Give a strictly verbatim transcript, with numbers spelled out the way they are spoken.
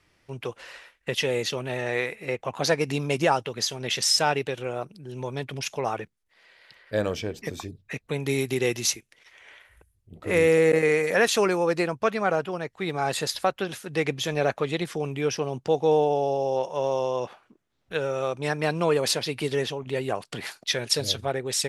appunto, eh, cioè sono, è, è qualcosa che è di immediato, che sono necessari per eh, il movimento muscolare. Eh no, E, certo, sì, e quindi direi di sì. ho capito. E adesso volevo vedere un po' di maratone qui, ma c'è il fatto del- de- che bisogna raccogliere i fondi. Io sono un poco, eh, eh, mi, mi annoia questa cosa di chiedere soldi agli altri, cioè nel senso Eh, fare queste